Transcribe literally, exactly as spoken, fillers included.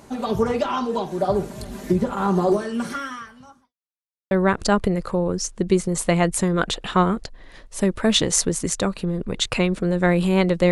Wrapped up in the cause, the business they had so much at heart, so precious was this document which came from the very hand of their